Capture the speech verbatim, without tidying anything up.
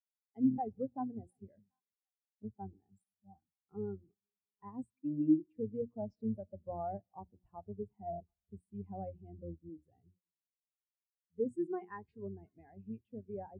And you guys, we're feminists here. We're feminists. Yeah. Um, asking me trivia questions at the bar off the top of his head to see how I handle losing. This is my actual nightmare. I hate trivia. I